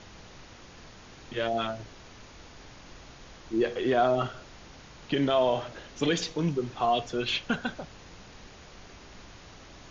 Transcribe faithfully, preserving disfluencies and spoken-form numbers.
Ja. Ja, ja, genau. So richtig unsympathisch.